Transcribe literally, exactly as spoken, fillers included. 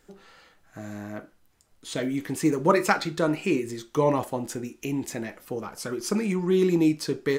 Uh, so you can see that what it's actually done here is it's gone off onto the internet for that. So it's something you really need to be